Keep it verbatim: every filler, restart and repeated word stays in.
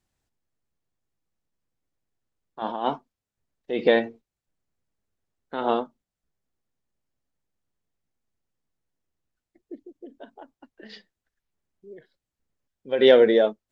हाँ हाँ। ठीक है। हाँ हाँ। बढ़िया बढ़िया।